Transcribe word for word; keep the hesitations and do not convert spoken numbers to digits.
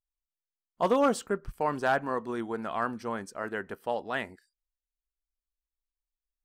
Although our script performs admirably when the arm joints are their default length,